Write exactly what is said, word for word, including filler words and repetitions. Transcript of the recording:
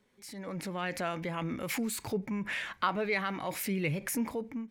und so weiter. Wir haben Fußgruppen, aber wir haben auch viele Hexengruppen.